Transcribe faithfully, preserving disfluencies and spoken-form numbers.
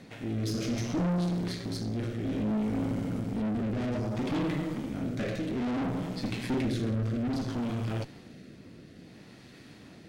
Et ça change tout, parce que ça veut dire qu'il y a une, une base technique, une tactique, et c'est ce qui fait que sur l'entraînement, ça prend un impact.